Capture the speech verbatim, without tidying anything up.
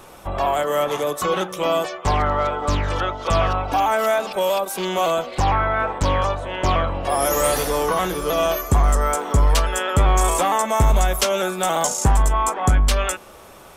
I'd rather go to the club. I'd rather go to the club. I'd rather pour up some mud. I'd rather pour up some mud. I'd rather go run it up. I'd rather go run it up. I'm on my feelings now. I'm on my feelings.